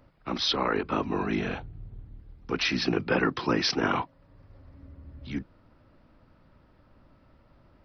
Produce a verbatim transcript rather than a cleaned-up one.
I'm sorry about Maria, but she's in a better place now. You